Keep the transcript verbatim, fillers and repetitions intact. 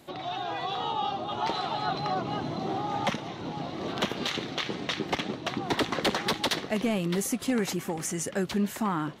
Again, the security forces opened fire.